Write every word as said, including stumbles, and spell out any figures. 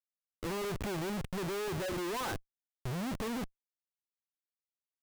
in order to reach the goals that we want. Do you think